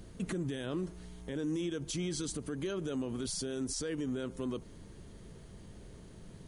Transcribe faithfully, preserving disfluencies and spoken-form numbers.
condemned and in need of Jesus to forgive them of their sins, saving them from the